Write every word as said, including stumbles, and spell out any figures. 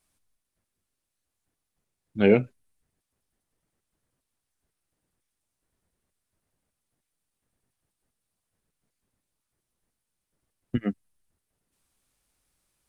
ايوه. مم.